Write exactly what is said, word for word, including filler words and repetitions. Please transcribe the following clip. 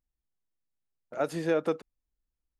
Así se va